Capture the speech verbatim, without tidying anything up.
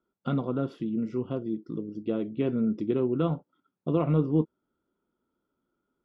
Aneɣlaf yemjuhad yeṭṭleb deg iɛeggalen n tegrawla ad ruḥen ad voten.